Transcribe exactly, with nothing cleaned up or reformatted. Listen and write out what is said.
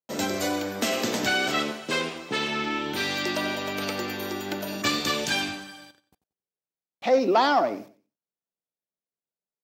Hey, Larry.